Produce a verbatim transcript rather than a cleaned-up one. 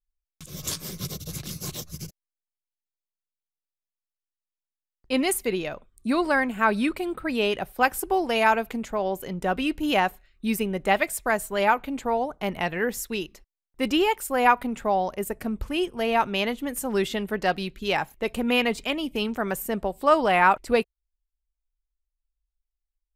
In this video, you'll learn how you can create a flexible layout of controls in W P F using the DevExpress Layout Control and Editor Suite. The D X Layout Control is a complete layout management solution for W P F that can manage anything from a simple flow layout to a